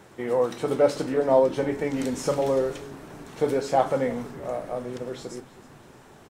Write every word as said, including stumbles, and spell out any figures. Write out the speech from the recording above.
Or to the best of your knowledge, anything even similar to this happening uh, on the university?